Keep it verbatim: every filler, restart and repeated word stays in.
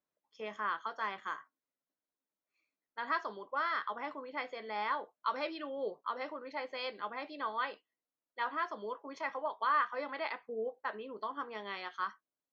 โอเคค่ะเข้าใจค่ะแล้วถ้าสมมุติว่าเอาไปให้คุณวิชัยเซ็นแล้วเอาไปให้พี่ดูเอาไปให้คุณวิชัยเซ็นเอาไปให้พี่น้อยแล้วถ้าสมมุติคุณวิชัยเขาบอกว่าเขายังไม่ได้ approve แบบนี้หนูต้องทำยังไงอะคะ